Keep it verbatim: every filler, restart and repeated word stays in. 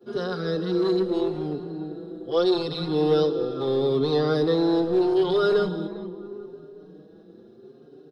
عليهم غير المغضوب عليهم ولا